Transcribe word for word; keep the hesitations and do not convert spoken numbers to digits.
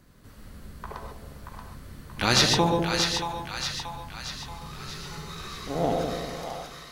ラジコンラジコンラジコンラジコン。お